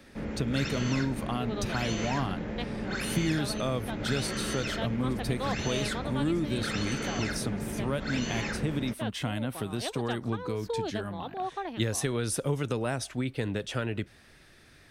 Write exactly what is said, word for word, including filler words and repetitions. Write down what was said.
to make a move on Taiwan. Fears of just such a move taking place grew this week with some threatening activity from China. For this story, we'll go to Jeremiah. Yes, it was over the last weekend that China de-